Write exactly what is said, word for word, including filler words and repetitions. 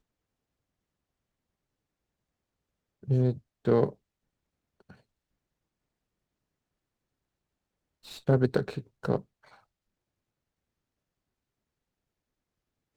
えーっと、調べた結果、